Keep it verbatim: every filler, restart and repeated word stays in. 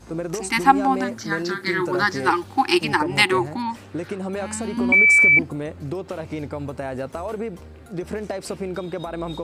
근데 삼 번은 지하철길을 원하지도 않고 애기는 안 데려오고 लेकिन हमें अक्सर इकोनॉमिक्स के बुक में दो तरह की इनकम बताया जाता है और भी डिफरेंट टाइप्स ऑफ इनकम के बारे में हमको